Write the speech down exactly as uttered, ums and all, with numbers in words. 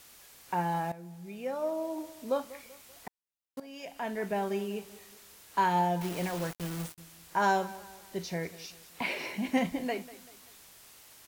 a real look at the underbelly of the inner workings of the church. And I